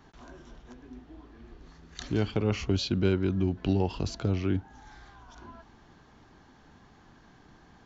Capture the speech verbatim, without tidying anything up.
Я хорошо себя веду плохо скажи